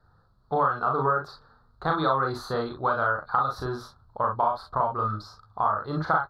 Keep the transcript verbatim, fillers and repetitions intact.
Or in other words, can we already say whether Alice's or Bob's problems are intract